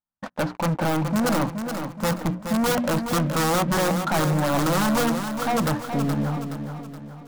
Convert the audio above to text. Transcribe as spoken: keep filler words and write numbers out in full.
estas kontraŭdiro profesie estis duoble kaj malleĝe kaj da stilo.